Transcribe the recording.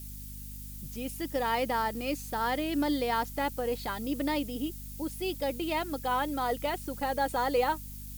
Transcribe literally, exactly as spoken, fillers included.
जिस कराएदार ने सारे म्हल्ले आस्तै परेशानी बनाई दी ही, उस्सी कड्ढियै मकान मालकै सुखै दा साह् लेआ।